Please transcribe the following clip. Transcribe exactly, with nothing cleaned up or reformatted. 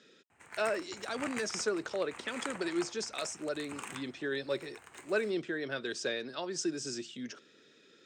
Uh, I wouldn't necessarily call it a counter, but it was just us letting the Imperium, like, letting the Imperium have their say. And obviously, this is a huge